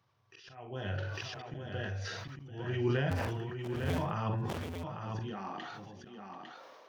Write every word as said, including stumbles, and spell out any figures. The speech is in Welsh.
Llawer, llawer beth, o rywle, o rywle, am, am iar, o iar.